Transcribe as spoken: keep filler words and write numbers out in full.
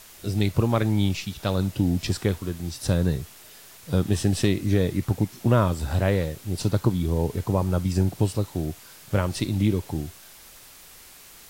z nejpromarnějších talentů české hudební scény. Myslím si, že i pokud u nás hraje něco takového, jako vám nabízím k poslechu v rámci indie rocku,